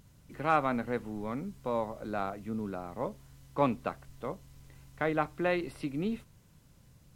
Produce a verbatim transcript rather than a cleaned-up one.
gravan revuon por la junularo, Contacto, kaj la plej signif